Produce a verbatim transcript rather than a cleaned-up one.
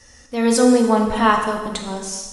There is only one path open to us.